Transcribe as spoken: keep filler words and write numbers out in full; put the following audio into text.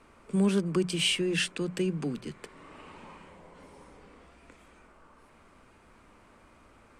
Может быть, еще и что-то и будет.